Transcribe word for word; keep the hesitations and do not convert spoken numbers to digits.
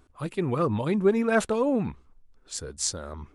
"I can well mind when he left home," said Sam,